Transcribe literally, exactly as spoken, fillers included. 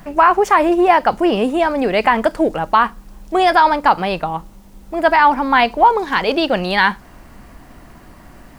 ว่าผู้ชายที่เฮี้ยกับผู้หญิงที่เฮี้ยมันอยู่ด้วยกันก็ถูกแล้วปะมึงจะเอามันกลับมาอีกเหรอมึงจะไปเอาทำไมกูว่ามึงหาได้ดีกว่านี้นะ